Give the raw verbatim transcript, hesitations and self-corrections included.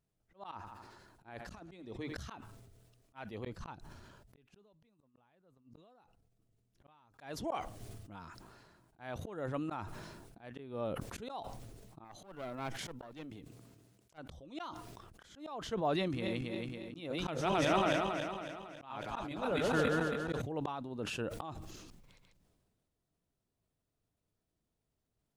是吧？哎，看病得会看，啊，得会看，得知道病怎么来的，怎么得的，是吧？改错是吧？哎，或者什么呢？哎，这个吃药啊，或者呢吃保健品。但同样，吃药吃保健品，你也看说明啊，看明白了吃，别胡了八嘟的吃啊。